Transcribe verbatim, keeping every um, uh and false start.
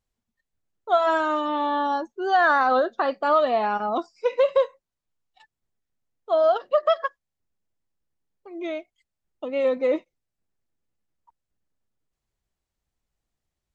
哇，是啊，我就猜到了。哦，OK，OK，OK。